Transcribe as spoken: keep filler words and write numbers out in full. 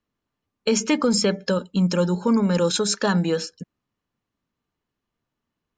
Este concepto introdujo numerosos cambios